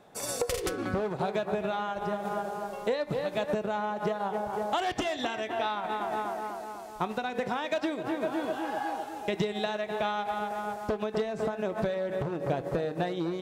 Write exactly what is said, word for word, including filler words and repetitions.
तो भगत राजा ए भगत राजा अरे जे लड़का हम तरह दिखाए गजू कि जे लड़का तुम जैसन पे ढूंढत नहीं